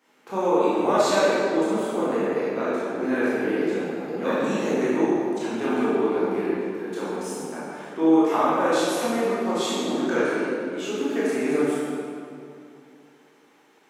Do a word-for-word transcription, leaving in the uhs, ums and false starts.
터이 동아시아 야구 선수권 대회가 이제 우리나라에서 열릴 예정이거든요. 이 대회도 잠정적으로 연기를 결정을 했습니다. 또 다음 달 십삼 일부터 십오 일까지 이 쇼트트랙 세계 선수